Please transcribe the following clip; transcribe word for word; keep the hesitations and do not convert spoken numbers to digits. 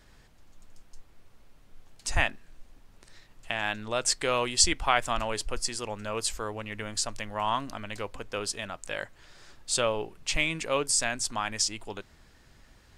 ten. And let's go, you see Python always puts these little notes for when you're doing something wrong. I'm going to go put those in up there. So change owed cents minus equal to